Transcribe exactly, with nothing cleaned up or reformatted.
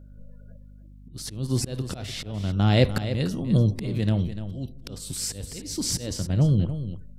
Os filmes do Zé do Caixão, né? Na época mesmo não teve, né, um puta sucesso. Teve sucesso, mas não,